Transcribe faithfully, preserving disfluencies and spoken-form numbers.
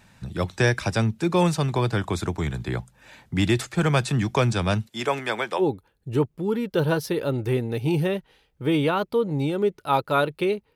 역대 가장 뜨거운 선거가 될 것으로 보이는데요. 미리 투표를 마친 유권자만 일억 명을 넘. जो पूरी तरह से अंधे नहीं हैं, वे या तो नियमित आकार के